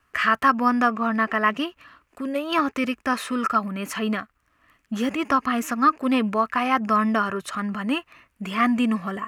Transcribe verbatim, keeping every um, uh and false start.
खाता बन्द गर्नाका लागि कुनै अतिरिक्त शुल्क हुने छैन। यदि तपाईँसँग कुनै बकाया दण्डहरू छन् भने ध्यान दिनुहोला।